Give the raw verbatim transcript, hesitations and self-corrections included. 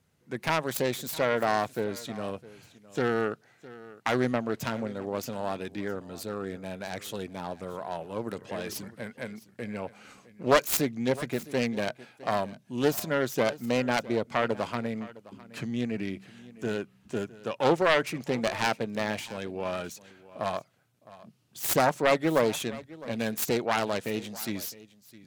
the conversation started off as, you know, there, I remember a time when there wasn't a lot of deer in Missouri, and then actually now they're all over the place. And, and, and, and you know, what significant thing that um, listeners that may not be a part of the hunting community, the, the, the overarching thing that happened nationally was uh, self-regulation, and then state wildlife agencies